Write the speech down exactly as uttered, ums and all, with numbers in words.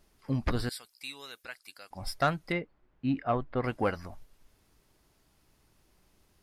Un proceso activo de práctica constante y autorrecuerdo.